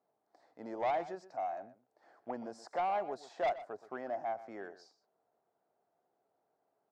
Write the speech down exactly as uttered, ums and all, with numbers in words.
In Elijah's time, when the sky was shut for three and a half years,